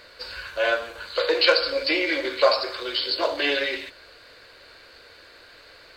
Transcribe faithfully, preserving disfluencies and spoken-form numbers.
Um, but interested in dealing with plastic pollution is not merely